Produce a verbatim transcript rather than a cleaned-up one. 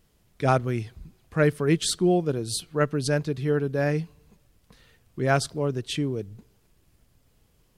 God, we pray for each school that is represented here today. We ask, Lord, that you would